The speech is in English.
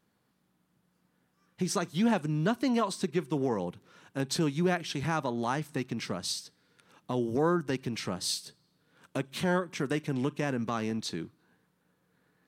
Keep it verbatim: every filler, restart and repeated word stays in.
He's like, you have nothing else to give the world until you actually have a life they can trust, a word they can trust, a character they can look at and buy into.